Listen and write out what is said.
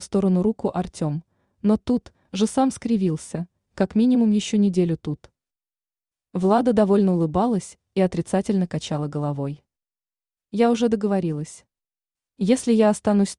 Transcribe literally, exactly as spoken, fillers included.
в сторону руку Артем, но тут же сам скривился, как минимум еще неделю тут. Влада довольно улыбалась и отрицательно качала головой. Я уже договорилась. Если я останусь